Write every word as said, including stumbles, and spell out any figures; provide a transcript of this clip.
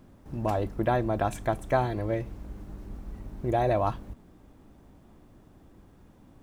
ใบกูได้มาดัสกัสก้านะเว้ยมึงได้อะไรวะ